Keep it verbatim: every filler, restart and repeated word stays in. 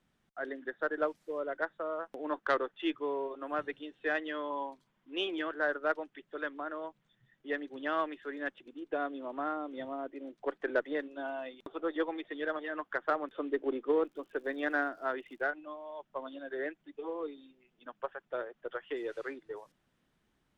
Al ingresar el auto a la casa, unos cabros chicos, no más de quince años, niños, la verdad, con pistola en mano, y a mi cuñado, a mi sobrina chiquitita, a mi mamá, mi mamá tiene un corte en la pierna, y nosotros, yo con mi señora mañana nos casamos, son de Curicó, entonces venían a, a visitarnos para mañana el evento y todo, y, y nos pasa esta, esta tragedia terrible, bueno.